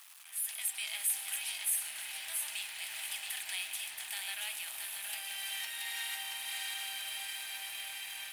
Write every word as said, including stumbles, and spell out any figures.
З СБС українською на мобільних, інтернеті та на радіо.